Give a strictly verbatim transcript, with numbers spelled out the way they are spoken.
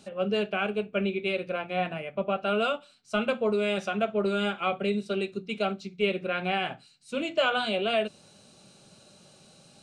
வந்து டார்கெட் பண்ணிக்கிட்டே இருக்கிறாங்க. நான் எப்ப பார்த்தாலும் சண்டை போடுவேன், சண்டை போடுவேன் அப்படின்னு சொல்லி குத்தி காமிச்சுக்கிட்டே இருக்கிறாங்க. சுனிதாலாம் எல்லா இடத்துலயும்